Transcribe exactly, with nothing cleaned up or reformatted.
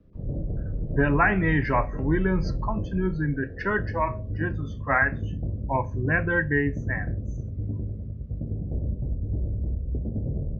The lineage of Williams continues in the Church of Jesus Christ of Latter-day Saints.